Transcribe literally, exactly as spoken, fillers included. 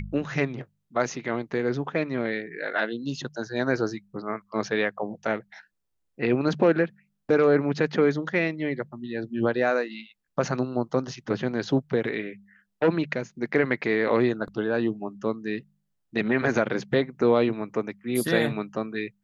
un genio, básicamente eres un genio, eh, al, al inicio te enseñan eso, así que pues no, no sería como tal eh, un spoiler, pero el muchacho es un genio y la familia es muy variada y pasan un montón de situaciones súper eh, cómicas, de, créeme que hoy en la actualidad hay un montón de, de memes al respecto, hay un montón de clips, hay un Sí, montón de